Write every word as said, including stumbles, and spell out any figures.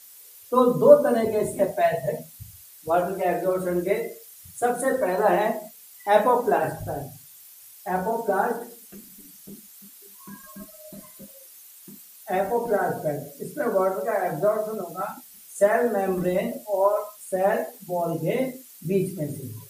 तो दो तरह के इसके पैथ है वाटर के एब्जॉर्प्शन के। सबसे पहला है apoplast path. Apoplast apoplast path इसमें वाटर का एब्जॉर्प्शन होगा सेल मेम्ब्रेन और सेल वॉल के बीच में से।